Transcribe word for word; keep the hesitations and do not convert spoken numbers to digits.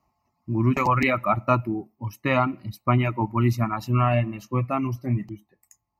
Gurutze gorriak artatu ostean, Espainiako Polizia Nazionalaren eskuetan uzten dituzte.